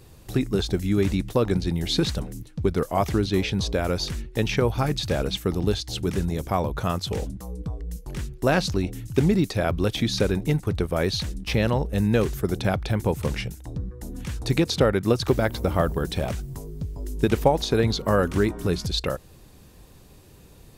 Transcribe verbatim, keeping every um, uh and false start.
complete list of U A D plugins in your system with their authorization status and show hide status for the lists within the Apollo console. Lastly, the MIDI tab lets you set an input device, channel, and note for the tap tempo function. To get started, let's go back to the Hardware tab. The default settings are a great place to start.